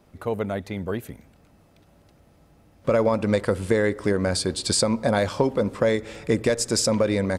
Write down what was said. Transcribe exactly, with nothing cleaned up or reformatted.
COVID nineteen briefing. But I wanted to make a very clear message to some, and I hope and pray it gets to somebody in Mexico.